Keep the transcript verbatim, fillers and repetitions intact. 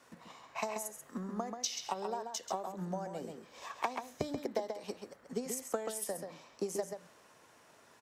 has much, a lot of money. I think that this person is a